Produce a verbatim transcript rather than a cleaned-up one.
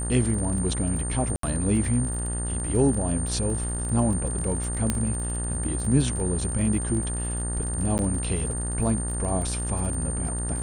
everyone was going to cut away and leave him. He'd be all by himself, with no one but the dog for company, and be as miserable as a bandicoot, but no one cared a blank brass farden about that.